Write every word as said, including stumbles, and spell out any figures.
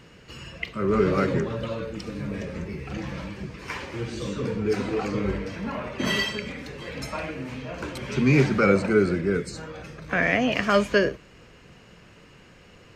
I really like it. To me, it's about as good as it gets. All right. How's the